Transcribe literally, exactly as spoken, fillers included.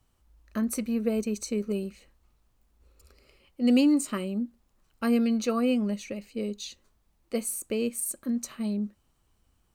and to be ready to leave. In the meantime, I am enjoying this refuge, this space and time.